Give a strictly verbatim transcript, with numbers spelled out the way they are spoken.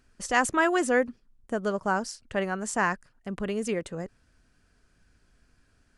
Just ask my wizard, said Little Klaus, turning on the sack and putting his ear to it.